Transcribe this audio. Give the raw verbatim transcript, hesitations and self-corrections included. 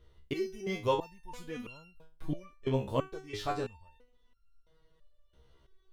এই দিনে গবাদি পশুদের রং, ফুল এবং ঘণ্টা দিয়ে সাজানো হয়।